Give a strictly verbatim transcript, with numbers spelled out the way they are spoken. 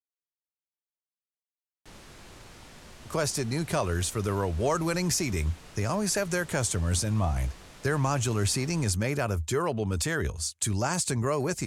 Requested new colors for their award-winning seating, they always have their customers in mind. Their modular seating is made out of durable materials to last and grow with you.